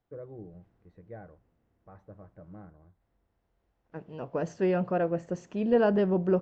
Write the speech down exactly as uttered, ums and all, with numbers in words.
Il ragù, che sia chiaro, pasta fatta a mano, eh. Eh, No, questo io ancora questa skill la devo bloccare.